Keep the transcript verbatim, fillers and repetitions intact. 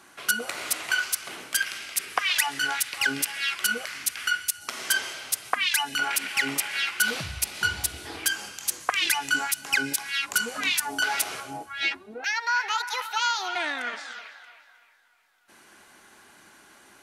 I'ma make you famous.